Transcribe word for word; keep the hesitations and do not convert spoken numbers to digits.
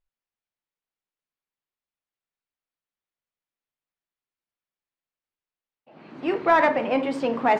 You brought up an interesting question.